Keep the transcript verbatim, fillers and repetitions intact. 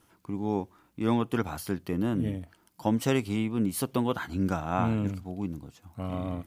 그리고 이런 것들을 봤을 때는 예. 검찰의 개입은 있었던 것 아닌가 음. 이렇게 보고 있는 거죠. 아,